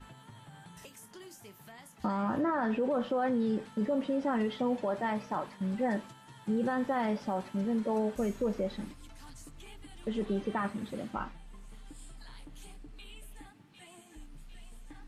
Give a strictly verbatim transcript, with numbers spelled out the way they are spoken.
啊、呃，那如果说你你更偏向于生活在小城镇，你一般在小城镇都会做些什么？就是比起大城市的话。